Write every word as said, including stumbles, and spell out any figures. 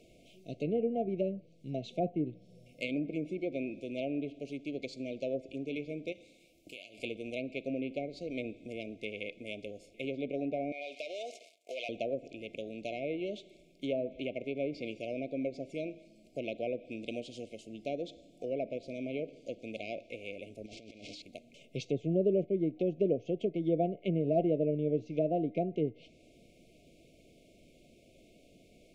a tener una vida más fácil. En un principio tendrán un dispositivo que es un altavoz inteligente que, al que le tendrán que comunicarse mediante, mediante voz. Ellos le preguntarán al altavoz o el altavoz le preguntará a ellos y a, y a partir de ahí se iniciará una conversación con la cual obtendremos esos resultados o la persona mayor obtendrá eh, la información que necesita. Este es uno de los proyectos de los ocho que llevan en el área de la Universidad de Alicante.